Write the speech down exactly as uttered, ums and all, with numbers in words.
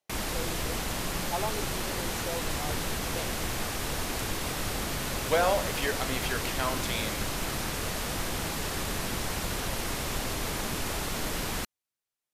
How long have you been in sales and marketing? Well, if you're, I mean, if you're counting,